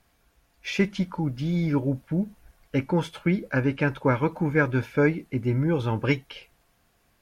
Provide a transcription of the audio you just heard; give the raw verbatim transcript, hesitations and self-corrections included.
Chettikudiyiruppu est construit avec un toit recouvert de feuilles et des murs en briques.